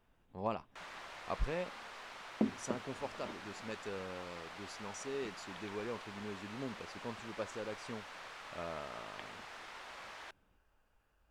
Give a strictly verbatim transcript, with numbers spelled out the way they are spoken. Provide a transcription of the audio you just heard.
Voilà. Après, c'est inconfortable de se mettre, euh, de se lancer et de se dévoiler entre guillemets aux yeux du monde, parce que quand tu veux passer à l'action, euh,